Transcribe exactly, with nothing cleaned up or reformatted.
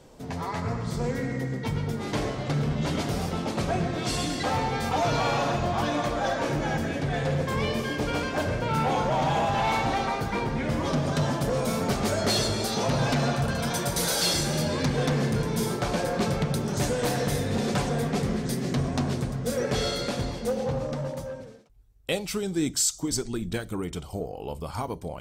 Entering the exquisitely decorated hall of the Harbor Point